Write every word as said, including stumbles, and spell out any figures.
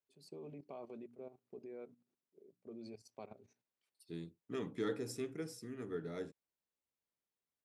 eu limpava ali para poder eh, produzir essas paradas. Sei. Não, pior que é sempre assim, na verdade.